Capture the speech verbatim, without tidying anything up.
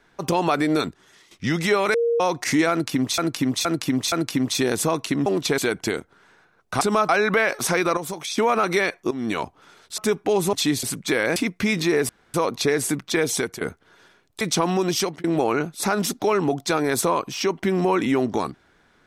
더 맛있는 육 개월의 귀한 김치, 김치, 김치, 김치에서 김동채 세트, 가스맛 알배 사이다로 속 시원하게 음료, 스트뽀소 제습제 티피지에서 제습제 세트, 전문 쇼핑몰 산수골 목장에서 쇼핑몰 이용권,